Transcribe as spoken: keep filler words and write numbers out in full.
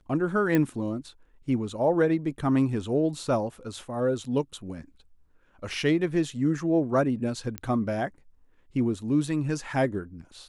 Under her influence, he was already becoming his old self as far as looks went. A shade of his usual ruddiness had come back. He was losing his haggardness.